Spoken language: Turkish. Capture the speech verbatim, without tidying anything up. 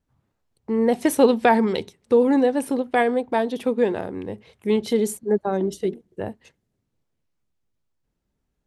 Nefes alıp vermek. Doğru nefes alıp vermek bence çok önemli. Gün içerisinde de aynı şekilde.